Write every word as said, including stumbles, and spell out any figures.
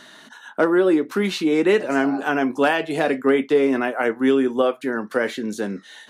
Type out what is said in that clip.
I really appreciate it, and I'm and I'm glad you had a great day, and I, I really loved your impressions, and